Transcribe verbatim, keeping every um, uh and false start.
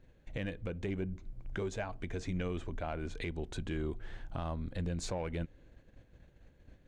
in it, but David goes out because he knows what God is able to do. Um, and then Saul again